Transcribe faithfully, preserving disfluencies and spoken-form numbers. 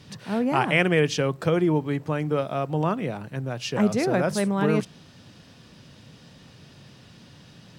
Oh, yeah. Uh, animated show. Cody will be playing the uh, Melania in that show. I do. So I play Melania.